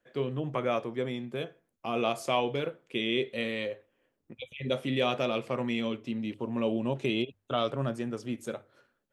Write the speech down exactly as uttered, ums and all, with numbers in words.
non pagato ovviamente, alla Sauber, che è un'azienda affiliata all'Alfa Romeo, il team di Formula uno, che tra l'altro è un'azienda svizzera.